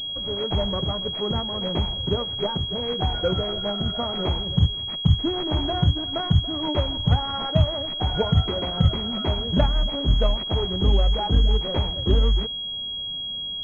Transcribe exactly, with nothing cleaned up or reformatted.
Bills and my pocket full of money. Just got paid, so they ain't funny. Feeling nice with my crew and party. What can I do? Life is short, so you know I gotta live it.